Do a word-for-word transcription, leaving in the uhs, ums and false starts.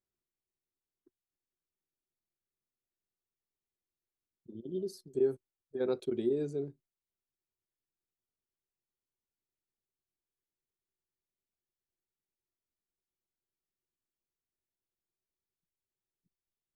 Isso, ver, ver a natureza, né?